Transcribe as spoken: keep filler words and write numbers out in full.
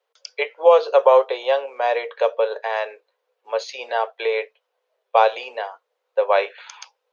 It was about a young married couple and Masina played Paulina, the wife.